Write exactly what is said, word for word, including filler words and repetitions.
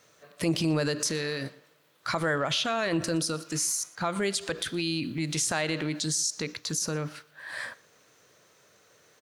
thinking whether to cover Russia in terms of this coverage, but we, we decided we just stick to sort of